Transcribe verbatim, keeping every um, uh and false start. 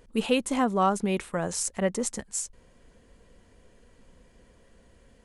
We hate to have laws made for us at a distance.